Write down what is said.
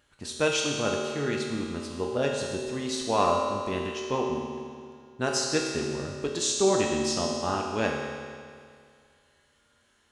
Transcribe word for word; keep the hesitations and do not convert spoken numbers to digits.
especially by the curious movements of the legs of the three swathed and bandaged boatmen. Not stiff they were, but distorted in some odd way.